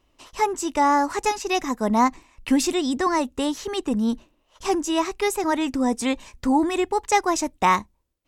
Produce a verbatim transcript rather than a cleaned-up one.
현지가 화장실에 가거나 교실을 이동할 때 힘이 드니 현지의 학교 생활을 도와줄 도우미를 뽑자고 하셨다.